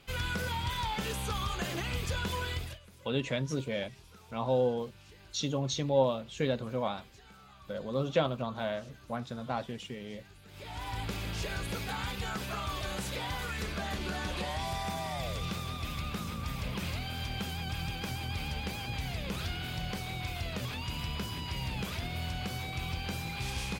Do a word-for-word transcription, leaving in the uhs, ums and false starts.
我就全自学，然后期中期末睡在图书馆，对，我都是这样的状态完成了大学学业。